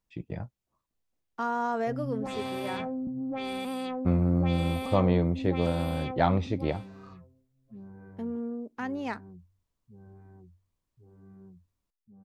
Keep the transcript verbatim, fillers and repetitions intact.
음식이야? 아, 외국 음식이야. 음, 그럼 이 음식은 양식이야? 음, 아니야.